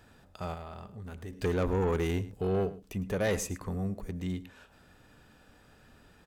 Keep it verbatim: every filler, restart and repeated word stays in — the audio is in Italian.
uh, un addetto ai lavori o ti interessi comunque di